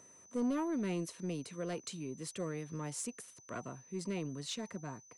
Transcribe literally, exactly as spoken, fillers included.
There now remains for me to relate to you the story of my sixth brother, whose name was Schacabac.